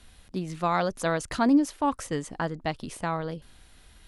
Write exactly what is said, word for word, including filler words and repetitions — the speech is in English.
"These varlets are as cunning as foxes," added Becky sourly.